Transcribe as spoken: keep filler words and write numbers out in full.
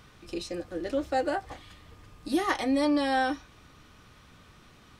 a little further. Yeah, and then uh,